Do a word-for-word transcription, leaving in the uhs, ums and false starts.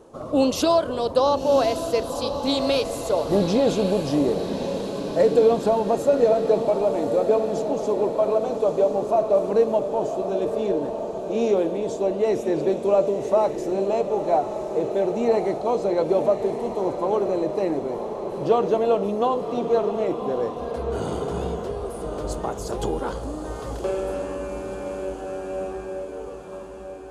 Un giorno dopo essersi dimesso. Bugie su bugie. Ha detto che non siamo passati davanti al Parlamento, abbiamo discusso col Parlamento, abbiamo fatto, avremmo apposto delle firme. Io e il Ministro degli Esteri, sventurato un fax dell'epoca e per dire che cosa che abbiamo fatto in tutto col favore delle tenebre. Giorgia Meloni, non ti permettere. Spazzatura.